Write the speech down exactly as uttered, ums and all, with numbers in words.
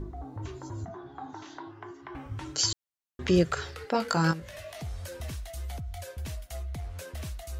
Пик. Пока.